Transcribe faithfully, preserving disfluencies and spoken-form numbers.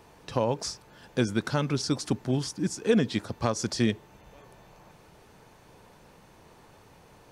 talks as the country seeks to boost its energy capacity.